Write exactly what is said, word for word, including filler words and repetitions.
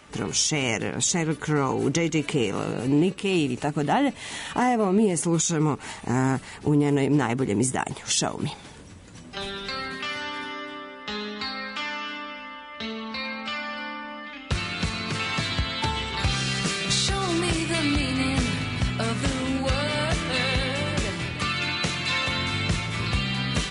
Cher, Sheryl Crow, J J Cale, Nick Cave i tako dalje. A evo, mi je slušamo uh, u njenoj najboljem izdanju, Show Me.